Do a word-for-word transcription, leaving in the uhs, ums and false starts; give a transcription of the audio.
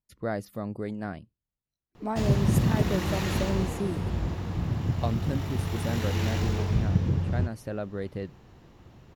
Bryce from grade nine. My name is Tiger from Zone Z. On twentieth December nineteen eighty-nine, China celebrated